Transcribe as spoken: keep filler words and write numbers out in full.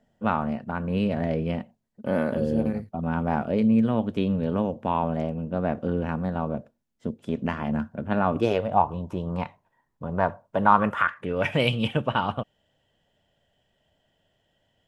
เปล่าเนี่ยตอนนี้อะไรอย่างเงี้ยอ่าเออใช่แบบประมาณแบบเอ้ยนี่โลกจริงหรือโลกปลอมอะไรมันก็แบบเออทำให้เราแบบฉุกคิดได้เนาะแบบถ้าเราแยกไม่ออกจริงๆเนี่ยเหมือนแบบไปนอนเป็นผักอยู่อะไรอย่างเงี้ยหรือเปล่า